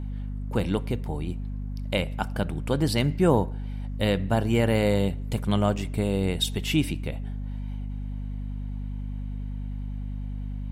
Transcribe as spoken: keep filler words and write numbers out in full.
quello che poi è accaduto. Ad esempio eh, barriere tecnologiche specifiche.